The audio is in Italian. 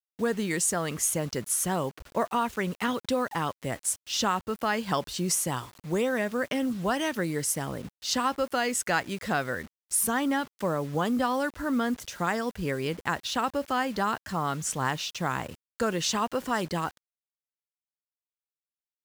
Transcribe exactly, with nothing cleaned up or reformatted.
Whether you're selling scented soap or offering outdoor outfits, Shopify helps you sell. Wherever and whatever you're selling, Shopify's got you covered. Sign up for a one dollar per month trial period at shopify.com slash try. Go to Shopify dot com